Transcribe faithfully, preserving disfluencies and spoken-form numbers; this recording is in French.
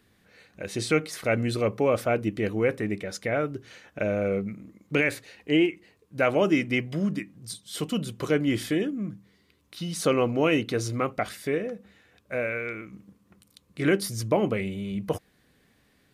Euh, c'est sûr qu'il ne se amusera pas à faire des pirouettes et des cascades. Euh, bref, et d'avoir des, des bouts, des, surtout du premier film, qui, selon moi, est quasiment parfait. Euh, et là, tu te dis, bon, ben, pourquoi?